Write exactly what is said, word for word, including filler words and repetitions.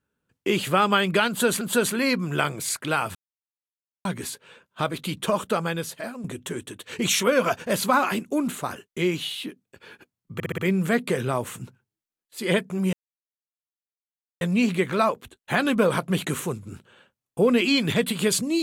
Ich war mein ganzes Leben lang Sklave. Tages habe ich die Tochter meines Herrn getötet. Ich schwöre, es war ein Unfall. Ich bin weggelaufen. Sie hätten mir nie geglaubt. Hannibal hat mich gefunden. Ohne ihn hätte ich es nie